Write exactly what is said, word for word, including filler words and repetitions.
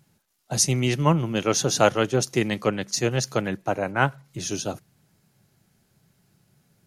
Asimismo, numerosos arroyos tienen conexiones con el Paraná y sus afluentes.